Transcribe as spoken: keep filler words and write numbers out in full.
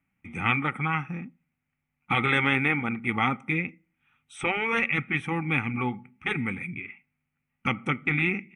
ध्यान रखना है। अगले महीने मन की बात के सौवें एपिसोड में हम लोग फिर मिलेंगे। तब तक के लिए